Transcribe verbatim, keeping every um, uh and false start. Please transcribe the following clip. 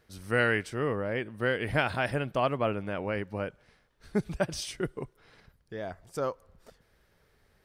It's very true, right? Very. Yeah, I hadn't thought about it in that way, but that's true. Yeah. So